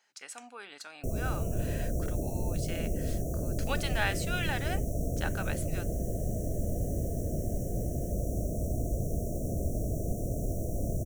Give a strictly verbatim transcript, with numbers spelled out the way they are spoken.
이제 선보일 예정이고요. 그리고 이제 그 두 번째 날 수요일 날은 이제 아까 말씀드렸